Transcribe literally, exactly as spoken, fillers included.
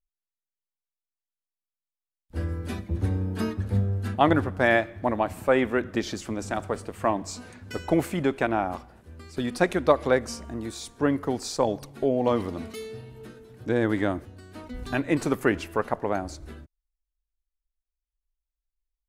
I'm going to prepare one of my favourite dishes from the southwest of France, the confit de canard. So you take your duck legs and you sprinkle salt all over them. There we go. And into the fridge for a couple of hours.